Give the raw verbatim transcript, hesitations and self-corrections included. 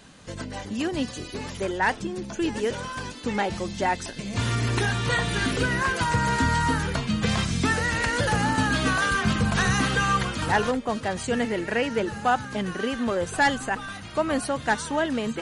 Unity, the Latin tribute to Michael Jackson. El álbum, con canciones del rey del pop en ritmo de salsa, comenzó casualmente